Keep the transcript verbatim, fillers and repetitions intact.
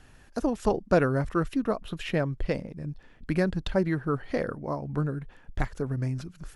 Ethel felt better after a few drops of champagne, and began to tidy her hair while Bernard packed the remains of the